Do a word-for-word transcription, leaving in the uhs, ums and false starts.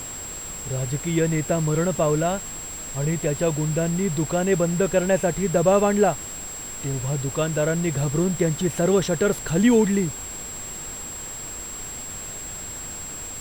राजकीय नेता मरण पावला आणि त्याच्या गुंडांनी दुकाने बंद करण्यासाठी दबाव आणला तेव्हा दुकानदारांनी घाबरून त्यांची सर्व शटर्स खाली ओढली.